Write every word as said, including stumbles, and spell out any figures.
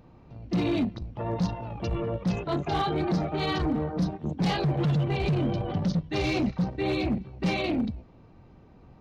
Ty sposoby zmian, spełnisz ty, ty, ty, ty.